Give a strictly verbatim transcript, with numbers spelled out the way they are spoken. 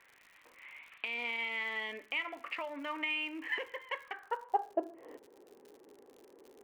And Animal Control No Name.